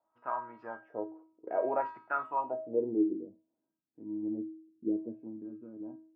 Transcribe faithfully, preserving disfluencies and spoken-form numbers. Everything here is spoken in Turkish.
almayacak çok. Yani uğraştıktan sonra da sinirim bozuluyor. Benim yemek yaklaşımım biraz öyle.